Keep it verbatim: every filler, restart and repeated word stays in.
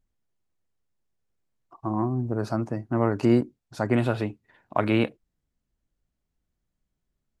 Ah, interesante. No, porque aquí, o sea, aquí no es así. Aquí,